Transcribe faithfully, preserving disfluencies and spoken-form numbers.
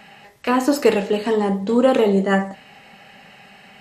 Casos que reflejan la dura realidad.